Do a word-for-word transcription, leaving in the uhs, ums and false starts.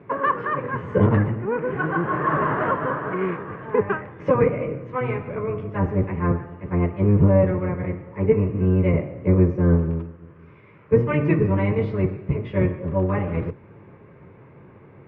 So it's funny, everyone keeps asking me if I have, if I had input or whatever. I, I didn't need it. It was, um, it was funny too, because when I initially pictured the whole wedding, I just